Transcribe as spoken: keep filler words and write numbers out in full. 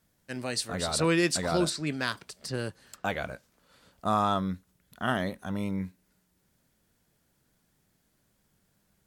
and vice versa. So it. it's closely it. mapped to. I got it. Um. All right. I mean.